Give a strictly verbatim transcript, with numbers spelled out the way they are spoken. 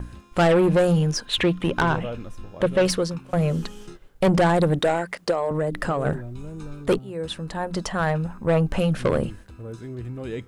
Fiery veins streaked the eye. The face was inflamed and dyed of a dark, dull red color. The ears from time to time rang painfully.